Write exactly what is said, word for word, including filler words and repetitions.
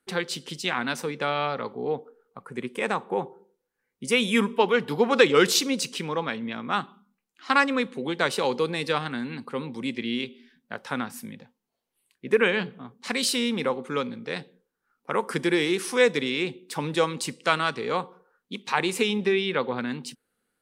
잘 지키지 않아서이다 라고 그들이 깨닫고 이제 이 율법을 누구보다 열심히 지킴으로 말미암아 하나님의 복을 다시 얻어내자 하는 그런 무리들이 나타났습니다. 이들을 파리시임이라고 불렀는데 바로 그들의 후예들이 점점 집단화되어 이 바리새인들이라고 하는